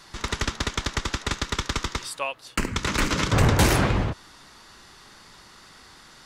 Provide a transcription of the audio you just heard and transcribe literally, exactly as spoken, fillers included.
He stopped.